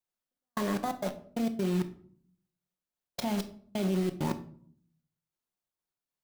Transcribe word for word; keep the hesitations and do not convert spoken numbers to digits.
นะก็เป็นใช่ใช่ดินเหนียว